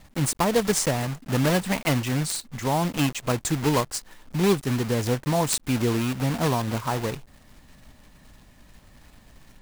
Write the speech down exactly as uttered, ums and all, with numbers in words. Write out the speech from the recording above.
In spite of the sand, the military engines, drawn each by two bullocks, moved in the desert more speedily than along the highway.